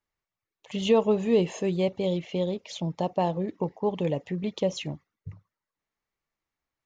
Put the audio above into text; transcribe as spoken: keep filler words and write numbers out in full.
Plusieurs revues et feuillets périphériques sont apparus au cours de la publication.